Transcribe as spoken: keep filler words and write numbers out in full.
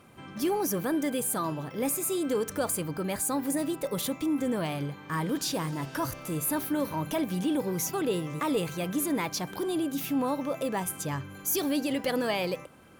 Du onze au vingt-deux décembre, la C C I de Haute-Corse et vos commerçants vous invitent au shopping de Noël. À Luciana, Corte, Saint-Florent, Calvi, l'Île-Rousse, Foleli, Aleria, Ghisonaccia, Prunelli di Fiumorbo et Bastia. Surveillez le Père Noël